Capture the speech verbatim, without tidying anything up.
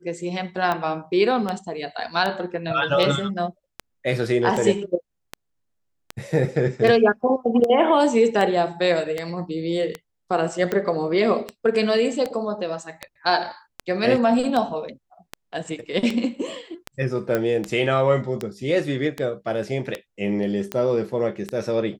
que si es en plan vampiro no estaría tan mal porque no Ah, no, no, envejeces, ¿no? eso sí, no estaría. Así que, pero ya como viejo sí estaría feo, digamos, vivir para siempre como viejo, porque no dice cómo te vas a quedar. Yo me lo Es- imagino joven, así que Eso también, sí, no, buen punto. Si es vivir ca- para siempre en el estado de forma que estás ahora y